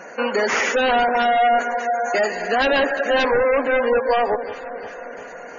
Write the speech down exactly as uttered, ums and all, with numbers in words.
دساها كذبت ثمود بطغواها